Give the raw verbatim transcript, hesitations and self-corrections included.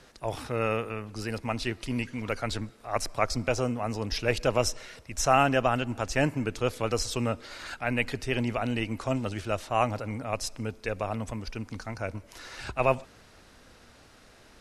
auch äh, gesehen, dass manche Kliniken oder manche Arztpraxen besser und andere schlechter, was die Zahlen der behandelten Patienten betrifft, weil das ist so eine, eine der Kriterien, die wir anlegen konnten, also wie viel Erfahrung hat ein Arzt mit der Behandlung von bestimmten Krankheiten. Aber